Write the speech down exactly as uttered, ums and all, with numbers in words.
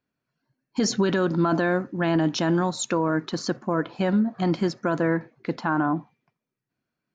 His widowed mother ran a general store to support him and his brother Gaetano.